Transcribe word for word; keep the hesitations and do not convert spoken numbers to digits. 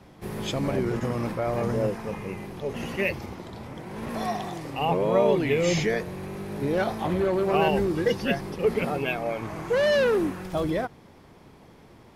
Somebody was doing the ballerina. Oh shit! Off-road, Holy dude. shit! Yeah, I'm the only one oh, that knew this. Took it on that one. Woo! Hell yeah!